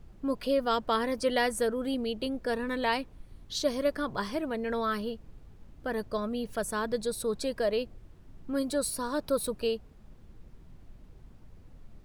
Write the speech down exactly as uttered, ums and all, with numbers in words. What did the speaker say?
मूंखे वापार जे लाइ ज़रूरी मीटिंग करण लाइ शहर खां ॿाहिरि वञिणो आहे, पर क़ौमी फ़साद जो सोचे करे मुंहिंजो साहु थो सुके।